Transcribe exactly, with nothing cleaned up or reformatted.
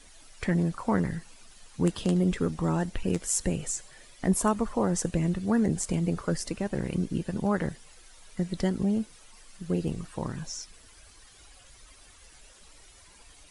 Turning a corner, we came into a broad paved space and saw before us a band of women standing close together in even order, evidently waiting for us.